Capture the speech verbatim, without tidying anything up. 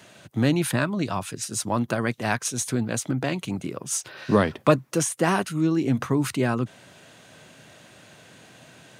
Many family offices want direct access to investment banking deals. Right. But does that really improve the allocation?